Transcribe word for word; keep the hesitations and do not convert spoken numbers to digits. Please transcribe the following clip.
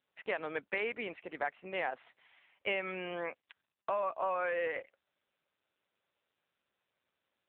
sker noget med babyen, skal de vaccineres. Øhm, og og øh,